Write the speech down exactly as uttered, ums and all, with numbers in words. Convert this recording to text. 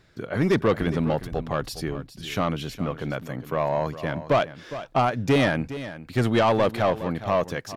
I think they broke it into multiple parts too. Sean is just milking that thing for all, all he can. But uh, Dan, because we all love California politics,